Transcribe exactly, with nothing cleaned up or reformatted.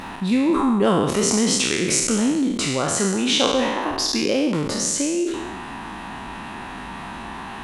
You who know this mystery, explain it to us, and we shall perhaps be able to save you.